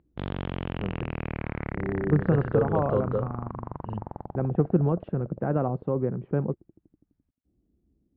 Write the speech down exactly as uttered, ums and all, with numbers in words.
بص انا وحته بصراحه الماتشات ده. لما مم. لما شفت الماتش انا كنت قاعد على اعصابي، انا مش فاهم اصلا.